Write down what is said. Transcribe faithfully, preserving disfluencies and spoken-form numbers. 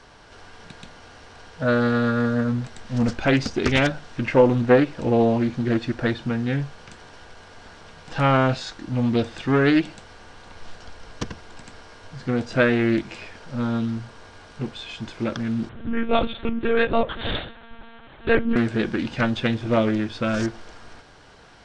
Um, I'm going to paste it again, Control and V, or you can go to your paste menu. Task number three is going to take, um, oops, I shouldn't have let me move that, just undo it, look. Don't move it, but you can change the value, so